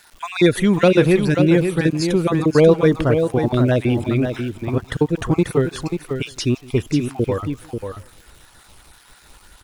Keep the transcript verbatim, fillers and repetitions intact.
A few relatives and near friends stood on the railway platform on that evening, October twenty-first, eighteen fifty-four.